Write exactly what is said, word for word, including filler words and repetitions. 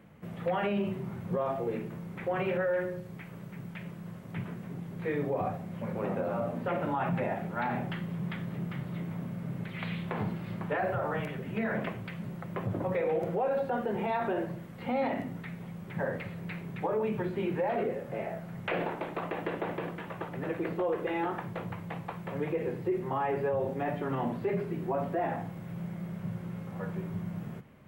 twenty, roughly, twenty hertz to what? twenty thousand. Something like that, right? That's our range of hearing. Okay, well, what if something happens ten hertz? What do we perceive that is as? And then if we slow it down, and we get to Meisels metronome sixty, what's that? Heartbeat.